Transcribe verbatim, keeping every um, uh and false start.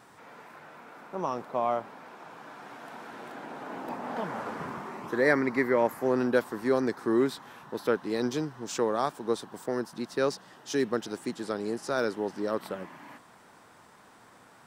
Come on, car. Come on. Today I'm going to give you all a full and in-depth review on the Cruze. We'll start the engine, we'll show it off, we'll go some performance details, show you a bunch of the features on the inside as well as the outside.